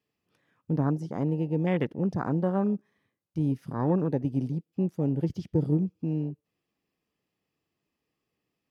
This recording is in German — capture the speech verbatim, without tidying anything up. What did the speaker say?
Und da haben sich einige gemeldet, unter anderem die Frauen oder die Geliebten von richtig berühmten